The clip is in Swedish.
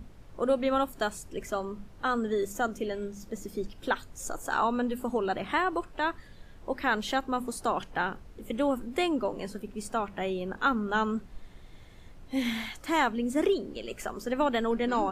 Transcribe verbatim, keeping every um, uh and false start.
Och då blir man oftast liksom anvisad till en specifik plats. Att säga, ja men du får hålla dig här borta. Och kanske att man får starta, för då den gången så fick vi starta i en annan tävlingsring liksom. Så det var den ordinarie